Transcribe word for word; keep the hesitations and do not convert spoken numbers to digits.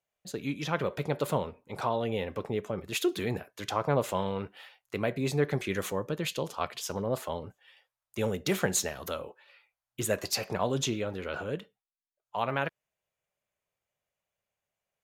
So you, you talked about picking up the phone and calling in and booking the appointment. They're still doing that. They're talking on the phone. They might be using their computer for it, but they're still talking to someone on the phone. The only difference now, though, is that the technology under the hood automatically